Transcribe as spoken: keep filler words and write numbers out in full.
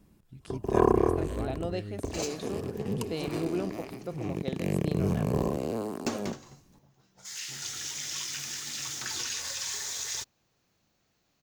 O sea, no dejes que eso te nuble un poquito como que el destino, ¿no?